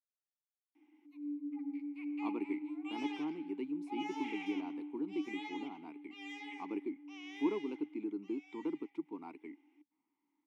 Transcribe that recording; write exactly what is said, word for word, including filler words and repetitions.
அவர்கள் தனக்கான எதையும் செய்து கொள்ள இயலாத குழந்தைகளைப் போல ஆனார்கள். அவர்கள் புற உலகத்திலிருந்து தொடர்பற்று போனார்கள்.